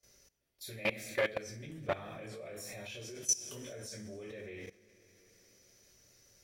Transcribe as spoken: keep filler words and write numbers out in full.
Zunächst fällt das Mitwa also als Herrschersitz und als Symbol der Welt.